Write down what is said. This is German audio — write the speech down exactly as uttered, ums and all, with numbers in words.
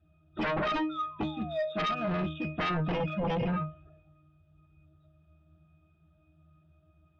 Zahlreiche Bauwerkzeuge.